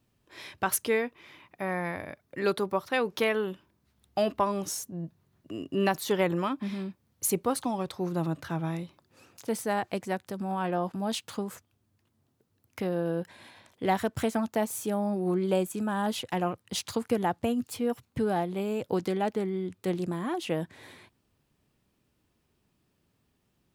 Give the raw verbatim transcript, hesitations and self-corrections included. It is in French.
Parce que euh, l'autoportrait auquel on pense naturellement, mm-hmm. c'est pas ce qu'on retrouve dans votre travail. C'est ça, exactement. Alors, moi, je trouve que la représentation ou les images... Alors, je trouve que la peinture peut aller au-delà de, de l'image.